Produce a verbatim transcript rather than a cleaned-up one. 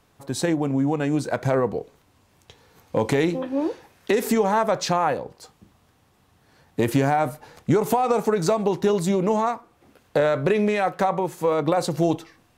To say when we want to use a parable, okay? Mm-hmm. If you have a child, if you have, your father, for example, tells you, Noha, uh, bring me a cup of uh, glass of water.